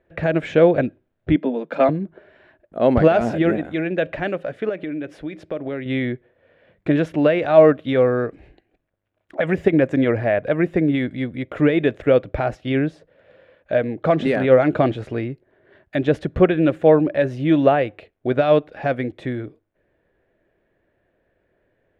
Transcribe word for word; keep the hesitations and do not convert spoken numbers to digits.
kind of show, and people will come. Oh my Plus, god! Plus, you're yeah. you're in that kind of. I feel like you're in that sweet spot where you can just lay out your everything that's in your head, everything you you, you created throughout the past years, um, consciously yeah. or unconsciously, and just to put it in a form as you like, without having to